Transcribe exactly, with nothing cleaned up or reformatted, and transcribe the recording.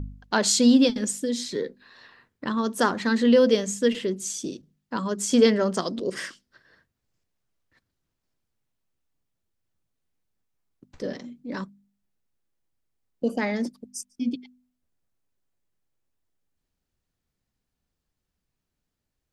啊，十一点四十，然后早上是六点四十起，然后七点钟早读。对，然后就反正从七点。